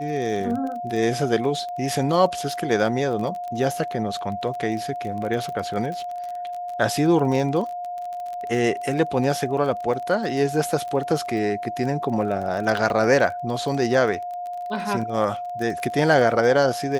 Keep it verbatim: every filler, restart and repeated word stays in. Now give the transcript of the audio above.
de, de esas de luz. Y dice, no, pues es que le da miedo, ¿no? Y hasta que nos contó que dice que en varias ocasiones, así durmiendo, eh, él le ponía seguro a la puerta y es de estas puertas que, que tienen como la, la agarradera, no son de llave, Ajá. sino de, que tienen la agarradera así de,